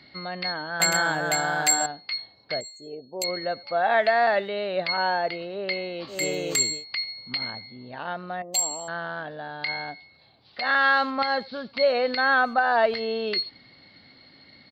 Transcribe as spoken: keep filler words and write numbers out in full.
मनाला कसे बोल पडले हारेचे माझ्या मनाला काम सुचेना बाई